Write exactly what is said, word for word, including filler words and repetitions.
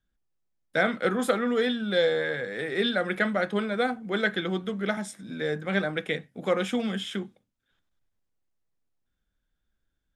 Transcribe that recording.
تمام. الروس قالوا له ايه ال- ايه اللي الامريكان بعته لنا ده؟ بيقول لك الهوت دوج لحس دماغ الامريكان وكرشوه ومشوه.